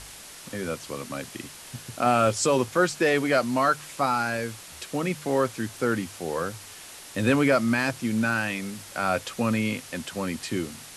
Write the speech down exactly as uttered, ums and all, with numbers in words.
Maybe that's what it might be. Uh, so the first day we got Mark five, twenty-four through thirty-four. And then we got Matthew nine, uh, twenty and twenty-two.